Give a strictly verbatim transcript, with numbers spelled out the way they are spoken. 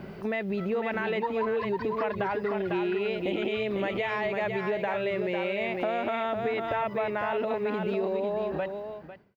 मैं वीडियो बना लेती हूँ, यूट्यूब पर डाल दूंगी, मजा आएगा वीडियो डालने में। हाँ बेटा बना लो वीडियो।